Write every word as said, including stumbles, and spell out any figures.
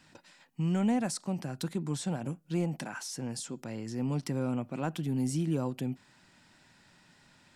Non era scontato che Bolsonaro rientrasse nel suo paese. Molti avevano parlato di un esilio autoimposto.